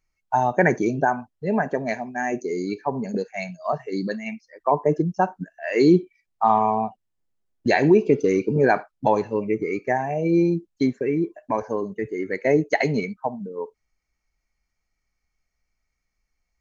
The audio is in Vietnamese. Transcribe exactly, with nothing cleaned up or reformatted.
À, cái này chị yên tâm, nếu mà trong ngày hôm nay chị không nhận được hàng nữa thì bên em sẽ có cái chính sách để ờ, giải quyết cho chị, cũng như là bồi thường cho chị cái chi phí, bồi thường cho chị về cái trải nghiệm không được.